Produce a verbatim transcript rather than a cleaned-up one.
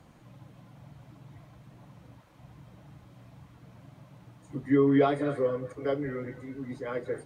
主要有压线说，从咱们这个地图一下一下。